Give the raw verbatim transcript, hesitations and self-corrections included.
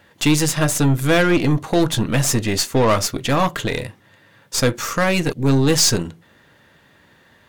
Jesus has some very important messages for us which are clear, so pray that we'll listen.